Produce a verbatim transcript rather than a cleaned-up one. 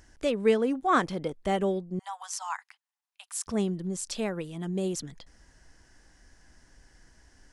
They really wanted it, that old Noah's Ark, exclaimed Miss Terry in amazement.